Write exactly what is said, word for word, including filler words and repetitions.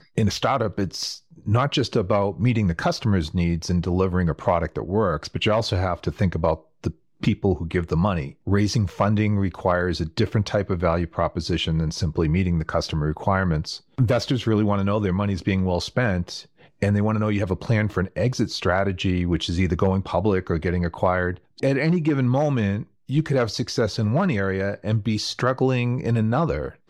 In a startup, it's not just about meeting the customer's needs and delivering a product that works, but you also have to think about the people who give the money. Raising funding requires a different type of value proposition than simply meeting the customer requirements. Investors really want to know their money's being well spent, and they want to know you have a plan for an exit strategy, which is either going public or getting acquired. At any given moment, you could have success in one area and be struggling in another.